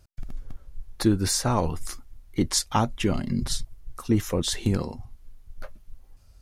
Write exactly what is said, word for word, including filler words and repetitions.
To the south it adjoins Clifford's Hill.